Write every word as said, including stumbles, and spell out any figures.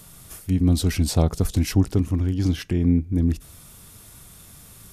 wie man so schön sagt, auf den Schultern von Riesen stehen, nämlich